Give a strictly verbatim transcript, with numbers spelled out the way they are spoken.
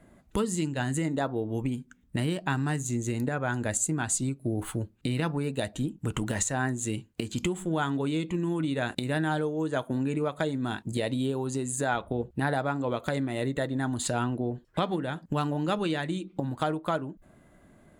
Pozzi nga nze ndaba obubi naye amazzi nze ndaba nga si masiikuufu era bwe gati bwe tugasanze. Ekituufu Wango yeetunuulira era n'alowooza ku ngeri Wakayima gyali yeewozezzaako n'alaba nga Wakayima yali talina musango. Wabula Wango nga bwe yali omukalukalu